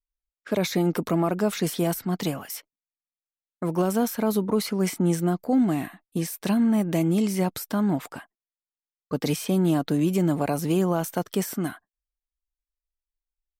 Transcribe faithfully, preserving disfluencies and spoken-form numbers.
Хорошенько проморгавшись, я осмотрелась. В глаза сразу бросилась незнакомая и странная до нельзя обстановка. Потрясение от увиденного развеяло остатки сна.